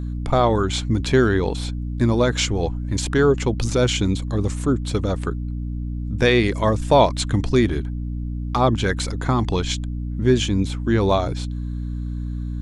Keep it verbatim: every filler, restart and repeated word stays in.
Powers, materials, intellectual, and spiritual possessions are the fruits of effort. They are thoughts completed, objects accomplished, visions realized.